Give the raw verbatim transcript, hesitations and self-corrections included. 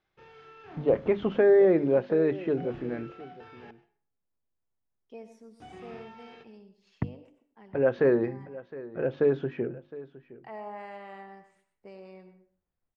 Ya, ¿qué sucede en la sede de Shield al final? ¿Qué sucede en Shield al A la sede, final? a la sede de su Shield. Este,